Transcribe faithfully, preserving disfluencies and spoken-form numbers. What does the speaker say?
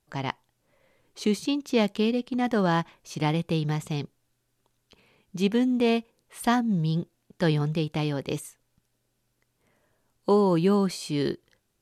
から、出身地や経歴などは知られていません。自分で三民と呼んでいたようです。王揚州、